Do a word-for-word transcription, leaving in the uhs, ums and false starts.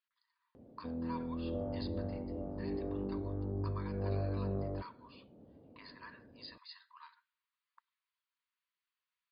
El tragus és petit, dret i puntegut, amagat darrere l'antitragus, que és gran i semicircular.